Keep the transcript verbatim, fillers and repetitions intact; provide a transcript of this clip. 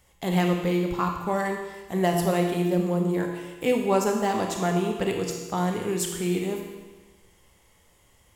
and have a bag of popcorn, and that's what I gave them one year. It wasn't that much money, but it was fun, it was creative.